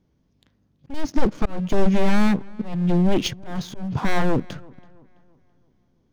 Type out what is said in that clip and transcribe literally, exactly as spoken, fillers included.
Please look for Gregoria when you reach Bah Soon Pah Road.